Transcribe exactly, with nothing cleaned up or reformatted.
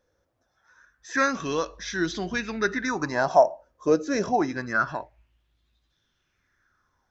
宣和是宋徽宗的第六个年号和最后一个年号。